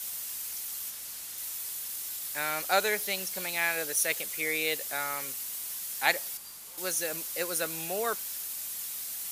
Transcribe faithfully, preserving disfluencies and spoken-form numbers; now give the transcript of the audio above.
Um, other things coming out of the second period, um, I was a, it was a more